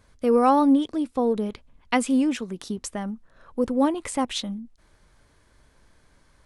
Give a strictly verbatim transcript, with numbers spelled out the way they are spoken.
They were all neatly folded, as he usually keeps them, with one exception.